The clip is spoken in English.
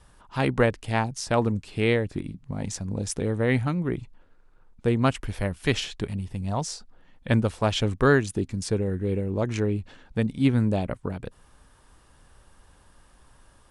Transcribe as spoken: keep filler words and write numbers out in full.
High-bred cats seldom care to eat mice unless they are very hungry. They much prefer fish to anything else, and the flesh of birds they consider a greater luxury than even that of rabbit.